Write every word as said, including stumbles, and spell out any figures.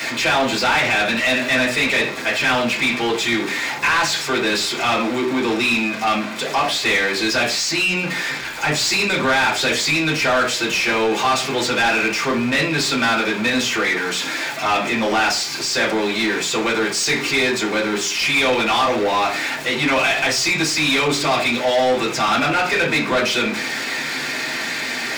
challenges I have, and, and, and I think I, I challenge people to ask for this um, with, with a lean um, to upstairs, is I've seen I've seen the graphs, I've seen the charts that show hospitals have added a tremendous amount of administrators um, in the last several years. So whether it's Sick Kids or whether it's CHEO in Ottawa, you know, I, I see the C E Os talking all the time. I'm not going to begrudge them